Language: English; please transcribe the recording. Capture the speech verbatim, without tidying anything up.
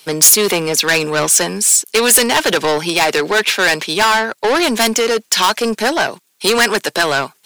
and soothing as Rainn Wilson's, it was inevitable he either worked for N P R or invented a talking pillow. He went with the pillow.